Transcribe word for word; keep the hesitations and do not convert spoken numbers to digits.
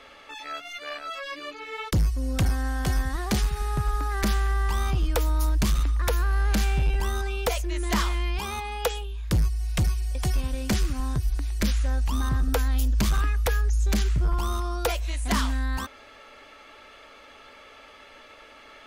and trap music. Why won't I release Check this me? Out. It's getting rough, cause of my mind far from simple. Check this out.